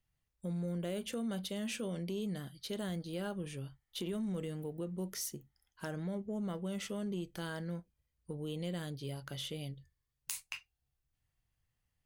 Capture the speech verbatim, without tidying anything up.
Omunda y'ekyoma ky'enshondiina ky'erangi ya bujwa kiri omu muringo gw'ebokisi harimu obwoma bw'enshondo itaano obwine erangi ya kashenda.